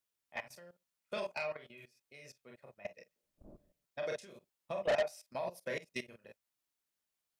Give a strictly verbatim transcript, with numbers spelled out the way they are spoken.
Answer: twelve hour use is recommended. Number two, home labs, small space dehumidifier.